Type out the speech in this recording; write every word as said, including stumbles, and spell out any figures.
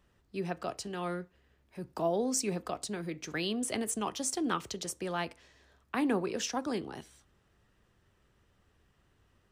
You have got to know her goals. You have got to know her dreams. And it's not just enough to just be like, I know what you're struggling with.